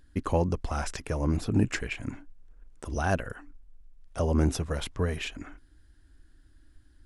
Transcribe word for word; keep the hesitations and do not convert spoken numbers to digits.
be called the plastic elements of nutrition, the latter, elements of respiration.